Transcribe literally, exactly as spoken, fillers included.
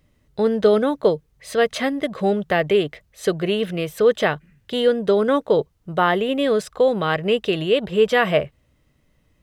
उन दोनों को, स्वच्छन्द घूमता देख, सुग्रीव ने सोचा, कि उन दोनों को, बाली ने उसको मारने के लिए भेजा है।